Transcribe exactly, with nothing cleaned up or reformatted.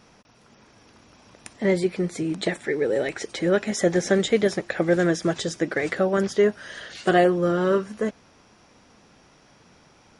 And as you can see, Jeffrey really likes it too. Like I said, the sunshade doesn't cover them as much as the Graco ones do, but I love the